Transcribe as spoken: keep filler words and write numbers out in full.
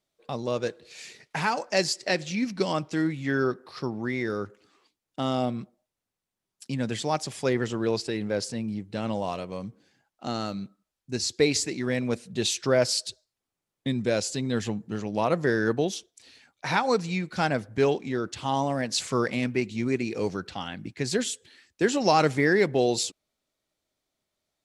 I love it. How, as, as you've gone through your career, um, you know, there's lots of flavors of real estate investing. You've done a lot of them. Um, the space that you're in with distressed investing, there's a, there's a lot of variables. How have you kind of built your tolerance for ambiguity over time? Because there's, there's a lot of variables